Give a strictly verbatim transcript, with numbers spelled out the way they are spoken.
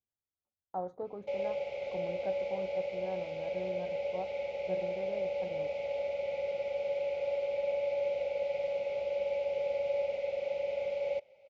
Ahozko ekoizpena komunikatzeko gaitasunean oinarri-oinarrizkoa berriro ere izan nahi.